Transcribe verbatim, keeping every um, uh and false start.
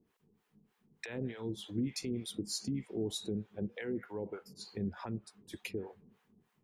Daniels re-teams with Steve Austin and Eric Roberts in "Hunt to Kill".